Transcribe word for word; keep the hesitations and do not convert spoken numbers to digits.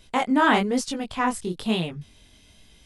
At nine, Mister McCaskey came.